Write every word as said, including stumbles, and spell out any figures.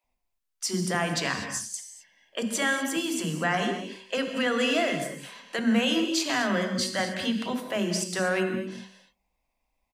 to digest. It sounds easy, right? It really is. The main challenge that people face during